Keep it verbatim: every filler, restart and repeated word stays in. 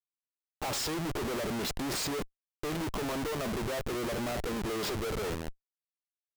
A seguito dell'armistizio, egli comandò una brigata dell'armata inglese del Reno.